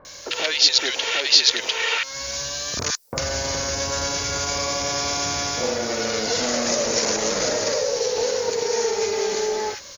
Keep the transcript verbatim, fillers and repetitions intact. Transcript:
Pace is good, pace is good.